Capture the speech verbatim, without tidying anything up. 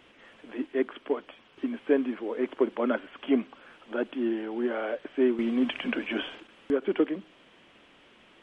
the export incentive or export bonus scheme that uh, we are say we need to introduce. We are still talking.